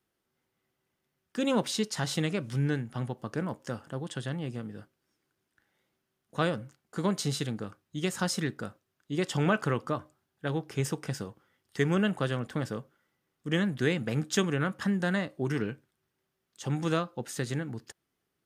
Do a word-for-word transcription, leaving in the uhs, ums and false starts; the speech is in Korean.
끊임없이 자신에게 묻는 방법밖에 없다라고 저자는 얘기합니다. 과연 그건 진실인가? 이게 사실일까? 이게 정말 그럴까? 라고 계속해서 되묻는 과정을 통해서 우리는 뇌의 맹점으로 인한 판단의 오류를 전부 다 없애지는 못합니다.